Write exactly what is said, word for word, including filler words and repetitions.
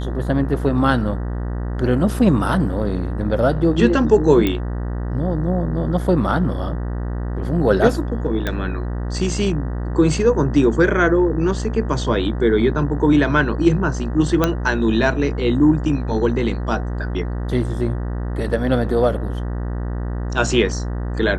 supuestamente fue mano, pero no fue mano, eh. En verdad yo vi... Yo tampoco vi. No, no, no, no fue mano, ¿ah? ¿eh? Pero fue un golazo. Yo tampoco vi la mano. Sí, sí, coincido contigo, fue raro, no sé qué pasó ahí, pero yo tampoco vi la mano. Y es más, incluso iban a anularle el último gol del empate también. Sí, sí, sí, que también lo metió Barcos. Así es, claro.